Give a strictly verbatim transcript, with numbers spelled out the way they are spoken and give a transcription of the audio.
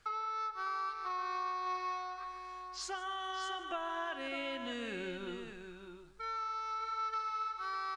Somebody new.